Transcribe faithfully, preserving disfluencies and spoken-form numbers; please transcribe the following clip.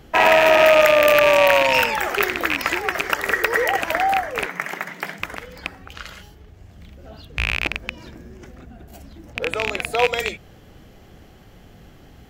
There's only so many